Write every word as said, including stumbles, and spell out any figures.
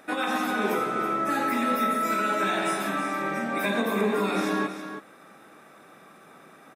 Так любит страдать, и каков рукаш.